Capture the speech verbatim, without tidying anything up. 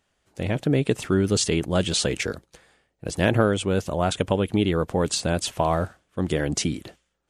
They have to make it through the state legislature. And as Nat Herz with Alaska Public Media reports, that's far from guaranteed.